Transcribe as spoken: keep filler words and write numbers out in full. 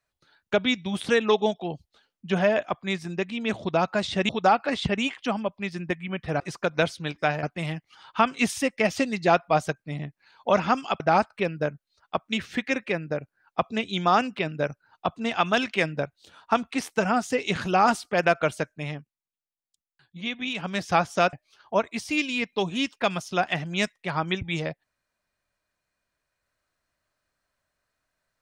कभी दूसरे लोगों को जो है अपनी जिंदगी में खुदा का शरीक खुदा का शरीक जो हम अपनी जिंदगी में ठहरा, इसका दर्स मिलता है। आते हैं हम इससे कैसे निजात पा सकते हैं, और हम अबदात के अंदर, अपनी फिक्र के अंदर, अपने ईमान के अंदर, अपने अमल के अंदर हम किस तरह से इखलास पैदा कर सकते हैं, ये भी हमें साथ साथ, और इसीलिए तौहीद का मसला अहमियत के हामिल भी है।